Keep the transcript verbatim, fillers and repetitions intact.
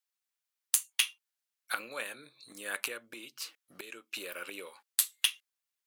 Angwen nyaka ki abic bedo pyera aryo.